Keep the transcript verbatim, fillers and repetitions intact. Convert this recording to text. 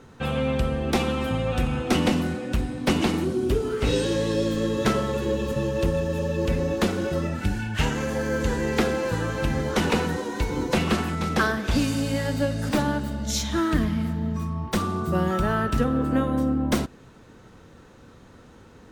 But I don't know